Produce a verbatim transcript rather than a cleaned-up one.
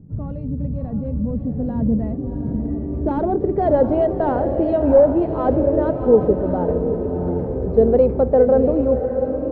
ಕಾಲೇಜುಗಳಿಗೆ ರಜೆ ಘೋಷಿಸಲಾಗಿದೆ. ಸಾರ್ವತ್ರಿಕ ರಜೆ ಅಂತ ಸಿಎಂ ಯೋಗಿ ಆದಿತ್ಯನಾಥ್ ಘೋಷಿಸಿದ್ದಾರೆ. ಜನವರಿ ಇಪ್ಪತ್ತೆರಡರಂದು ಯು